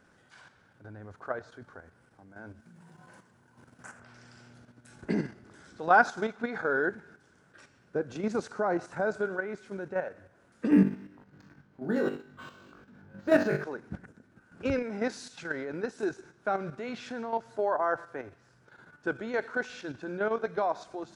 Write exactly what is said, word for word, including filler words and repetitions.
In the name of Christ we pray. Amen. So last week we heard that Jesus Christ has been raised from the dead. Really? Physically. In history. And this is foundational for our faith. To be a Christian, to know the gospel, is